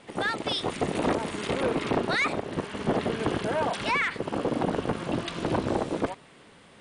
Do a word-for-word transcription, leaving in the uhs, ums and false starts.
Bumpy. What? Yeah.